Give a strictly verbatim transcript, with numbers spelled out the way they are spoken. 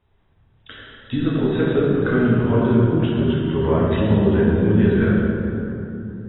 Diese Prozesse können heute gut mit globalen Klimamodellen simuliert werden.